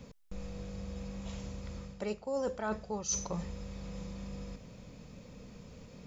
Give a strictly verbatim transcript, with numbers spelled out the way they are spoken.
приколы про кошку